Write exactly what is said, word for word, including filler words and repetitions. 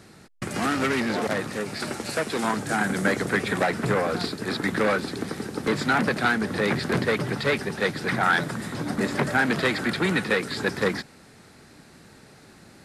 One of the reasons why it takes such a long time to make a picture like Jaws is because it's not the time it takes to take the take that takes the time. It's the time it takes between the takes that takes